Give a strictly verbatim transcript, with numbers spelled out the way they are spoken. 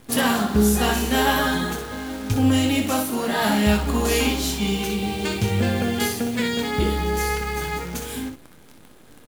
Tamu sana, umenipa furaha ya kuishi.